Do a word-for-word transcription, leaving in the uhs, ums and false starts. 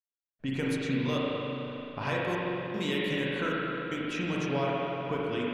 becomes too low. A hypovolemia can occur due to too much water quickly